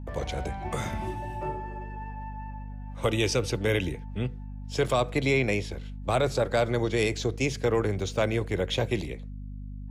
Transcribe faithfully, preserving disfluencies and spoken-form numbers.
पहुंचा दे। और ये सब सिर्फ मेरे लिए? हुँ? सिर्फ आपके लिए ही नहीं सर, भारत सरकार ने मुझे एक सौ तीस करोड़ हिंदुस्तानियों की रक्षा के लिए